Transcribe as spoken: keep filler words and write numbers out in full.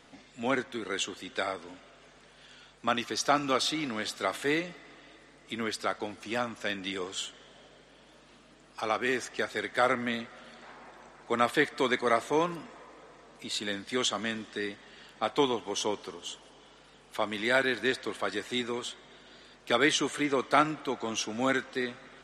muerto y resucitado, manifestando así nuestra fe y nuestra confianza en Dios, a la vez que acercarme con afecto de corazón y silenciosamente a todos vosotros, familiares de estos fallecidos, que habéis sufrido tanto con su muerte